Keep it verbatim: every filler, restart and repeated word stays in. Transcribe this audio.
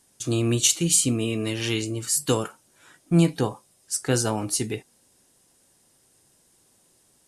Прежние мечты семейной жизни вздор, не то, — сказал он себе.